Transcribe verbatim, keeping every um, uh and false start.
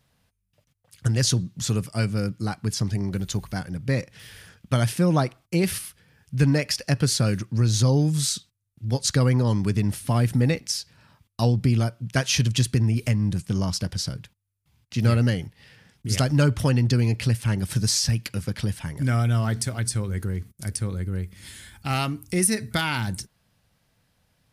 and this will sort of overlap with something I'm going to talk about in a bit, but I feel like if the next episode resolves what's going on within five minutes, I'll be like, that should have just been the end of the last episode. Do you know yeah. what I mean? There's yeah. like no point in doing a cliffhanger for the sake of a cliffhanger. No, no, I, t- I totally agree. I totally agree. Um, is it bad